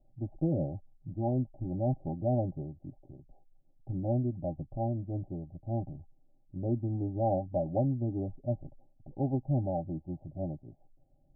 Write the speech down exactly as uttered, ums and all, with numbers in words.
Despair joined to the natural gallantry of these troops, commanded by the prime gentry of the county, made them resolve by one vigorous effort to overcome all these disadvantages.